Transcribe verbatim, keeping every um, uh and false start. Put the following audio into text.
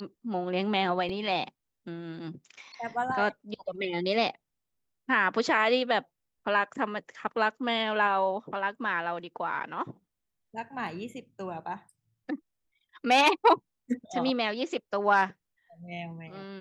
มงเลี้ยงแมวไว้นี่แหละ อืม แอปอะไรก็อยู่กับแมวนี่แหละ หาผู้ชายที่แบบเขารักทำเขารักแมวเราเขารักหมาเราดีกว่าเนาะ รักหมายี่สิบตัวปะ แมว อ๋ ฉันมี อ แมวยี่สิบตัว แมวแม อื ว ม